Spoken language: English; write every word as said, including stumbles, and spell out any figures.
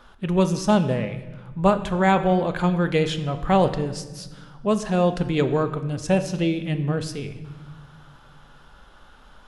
It was a Sunday, but to rabble a congregation of prelatists was held to be a work of necessity and mercy.